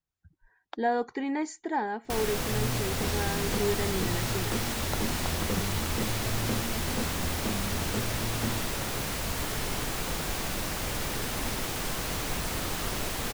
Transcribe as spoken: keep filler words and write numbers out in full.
La doctrina Estrada favorece una visión cerrada del liberalismo nacional.